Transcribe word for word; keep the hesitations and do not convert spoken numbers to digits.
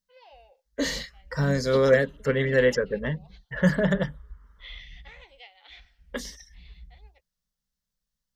感情で取り乱れちゃってね。